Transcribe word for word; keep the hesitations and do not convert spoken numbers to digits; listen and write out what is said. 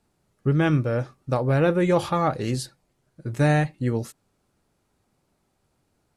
Remember that wherever your heart is, there you will